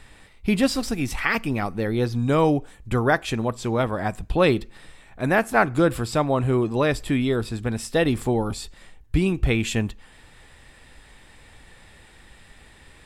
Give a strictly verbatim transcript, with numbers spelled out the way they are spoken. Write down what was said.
He just looks like he's hacking out there. He has no direction whatsoever at the plate. And that's not good for someone who the last two years has been a steady force, being patient.